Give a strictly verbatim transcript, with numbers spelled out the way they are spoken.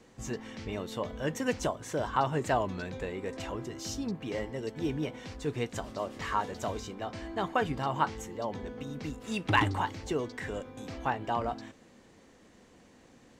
是没有错。而这个角色，它会在我们的一个调整性别的那个页面就可以找到它的造型了。那换取它的话，只要我们的 B B 一百块就可以换到了。